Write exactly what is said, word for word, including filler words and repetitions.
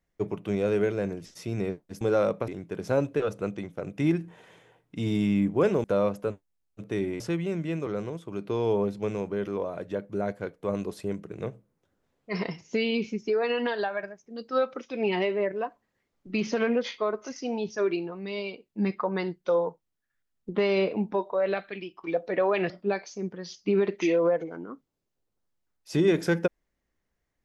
oportunidad de verla en el cine. Es una edad bastante interesante, bastante infantil y bueno, está bastante, sé bien viéndola, ¿no? Sobre todo es bueno verlo a Jack Black actuando siempre, ¿no? Sí, sí, sí, bueno, no, la verdad es que no tuve oportunidad de verla, vi solo los cortos y mi sobrino me, me comentó de un poco de la película, pero bueno, Black siempre es divertido verlo, ¿no? Sí, exactamente.